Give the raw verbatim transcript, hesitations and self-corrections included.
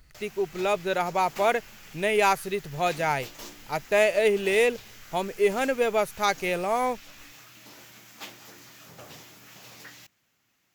शक्तिक उपलब्ध रहबा पर नहि आश्रित भऽ जाय आ तेँ एहि लेल हम एहन व्यवस्था केलहुँ